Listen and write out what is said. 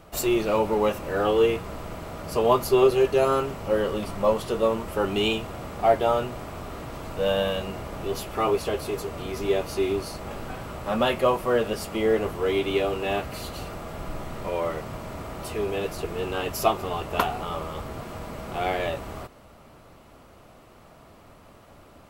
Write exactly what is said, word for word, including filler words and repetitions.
is over with early. So once those are done, or at least most of them for me are done, then you'll probably start seeing some easy F Cs. I might go for the Spirit of Radio next, or Two Minutes to Midnight, something like that. I don't know. Alright.